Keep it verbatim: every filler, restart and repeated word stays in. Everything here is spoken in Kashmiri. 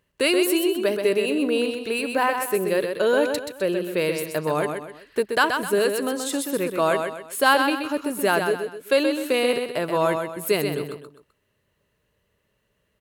تٔمۍ زیٖنۍ بہترین میل پلے بیک سنگر ٲٹھ فلم فیئر ایوارڈ تہٕ تتھ زٲژ منٛز چھُس رِکارڈ ساروِی کھۄتہٕ زیادٕ فلم فیئر ایوارڈ زیننُک۔